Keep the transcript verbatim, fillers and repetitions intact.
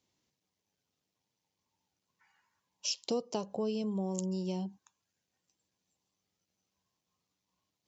что такое молния